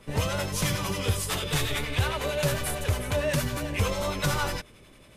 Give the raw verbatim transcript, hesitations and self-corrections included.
Weren't you listening? Now it's different. You're not